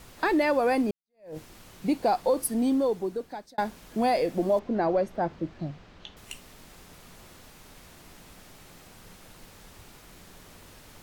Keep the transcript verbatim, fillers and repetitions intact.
A na-ewere Niger dịka otu n'ime obodo kacha nwee ekpomọkụ na West Africa.